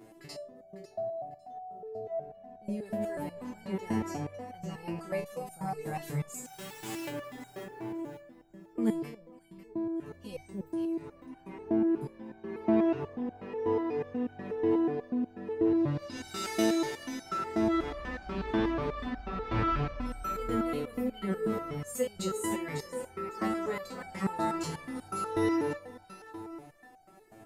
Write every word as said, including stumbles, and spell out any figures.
You have proven quite adept, and I am grateful for all your efforts. Link. Here. Here. In the name of Mineru, Sage's Spirit, I grant my power to you.